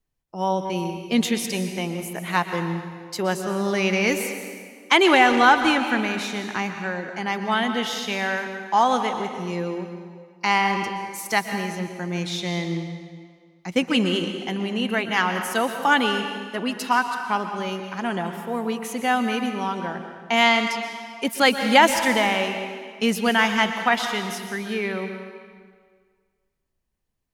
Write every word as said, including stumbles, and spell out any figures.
all the interesting things that happen to us ladies. Anyway, I love the information I heard, and I wanted to share all of it with you and Stephanie's information. I think we need, and we need right now. And it's so funny that we talked probably, I don't know, four weeks ago, maybe longer. And it's like yesterday is when I had questions for you